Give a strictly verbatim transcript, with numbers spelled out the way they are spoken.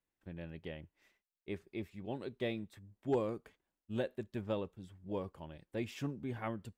in a game. If if you want a game to work, let the developers work on it. They shouldn't be having to